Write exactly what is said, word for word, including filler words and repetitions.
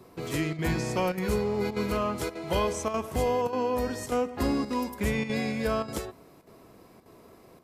De imensa e una, vossa força tudo cria.